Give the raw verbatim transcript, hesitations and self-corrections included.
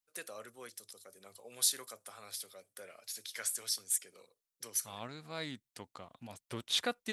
ってたアルバイトとかでなんか面白かった話とかあったらちょっと聞かせてほしいんですけど、どうですかね。アルバイトか。まあ、どっちかって